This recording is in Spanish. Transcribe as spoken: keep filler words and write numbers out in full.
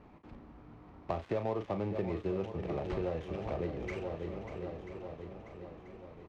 Pasé amorosamente mis dedos contra la seda de sus cabellos.